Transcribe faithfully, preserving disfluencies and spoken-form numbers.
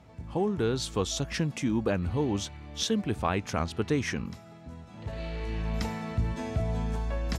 Holders for suction tube and hose simplify transportation.